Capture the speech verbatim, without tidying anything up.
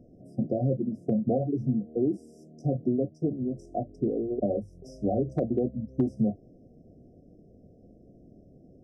Von daher bin ich vom morgendlichen elf Tabletten jetzt aktuell auf zwei Tabletten plus noch